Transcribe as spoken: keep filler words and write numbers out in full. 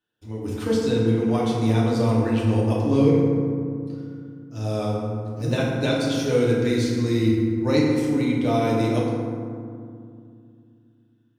With Kristen, we've been watching the Amazon original Upload. Um, and that, that's a show that basically, right before you die, they up